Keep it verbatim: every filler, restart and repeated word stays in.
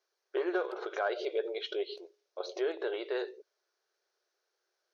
Bilder und Vergleiche werden gestrichen. Aus direkter Rede